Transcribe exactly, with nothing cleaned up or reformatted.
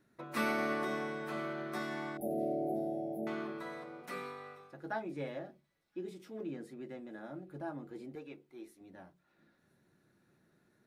자, 그 다음 이제 이것이 충분히 연습이 되면은 그 다음은 거진되게 되어 있습니다.